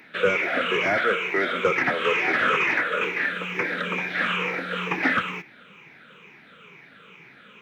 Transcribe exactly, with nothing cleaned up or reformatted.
that the average person doesn't know what it is.